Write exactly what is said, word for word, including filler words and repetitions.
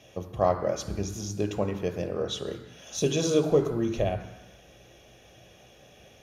of progress because this is their twenty-fifth anniversary. So just as a quick recap,